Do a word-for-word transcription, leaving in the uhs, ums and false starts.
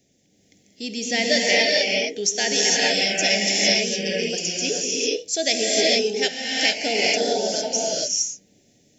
He decided then to study environmental engineering in university so that he could help tackle water problems.